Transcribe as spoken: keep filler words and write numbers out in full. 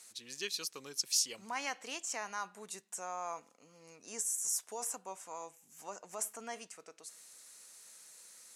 Везде все становится всем. Моя третья, она будет э, из способов восстановить вот эту